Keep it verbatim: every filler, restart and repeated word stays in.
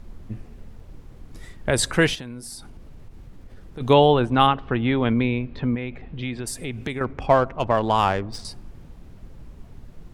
As Christians, the goal is not for you and me to make Jesus a bigger part of our lives.